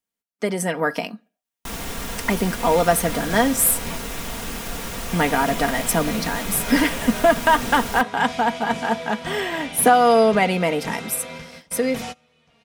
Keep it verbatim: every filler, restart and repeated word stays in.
that isn't working. I think all of us have done this. Oh my God, I've done it so many times. So many, many times. So if